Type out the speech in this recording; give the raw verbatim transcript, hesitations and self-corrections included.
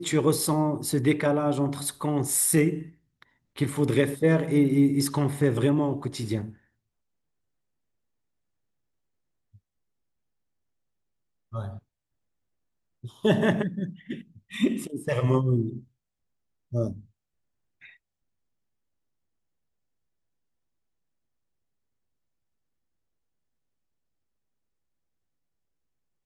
tu ressens ce décalage entre ce qu'on sait qu'il faudrait faire et, et- et ce qu'on fait vraiment au quotidien. Ouais. Sincèrement, oui. Ouais.